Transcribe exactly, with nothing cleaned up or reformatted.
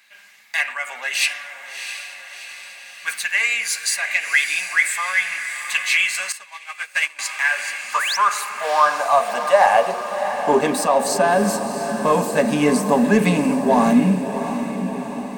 and Revelation. With today's second reading referring to Jesus, among other things, as the firstborn of the dead, who himself says both that he is the living one